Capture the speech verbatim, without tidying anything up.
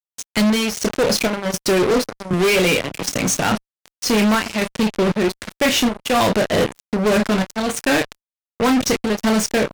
and these support astronomers do all sorts of really interesting stuff. So you might have people whose professional job is to work on a telescope. One particular telescope